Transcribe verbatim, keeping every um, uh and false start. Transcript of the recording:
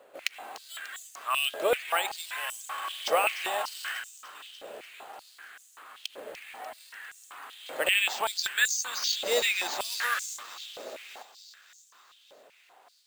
Uh, good breaking ball. Dropped in. Hernandez swings and misses. Inning is over.